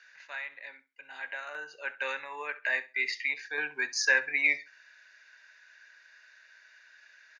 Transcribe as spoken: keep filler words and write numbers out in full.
Find empanadas, a turnover type pastry filled with savory